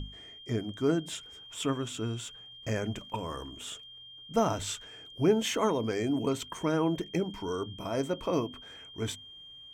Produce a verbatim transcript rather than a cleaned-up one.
in goods, services, and arms. Thus, when Charlemagne was crowned emperor by the Pope,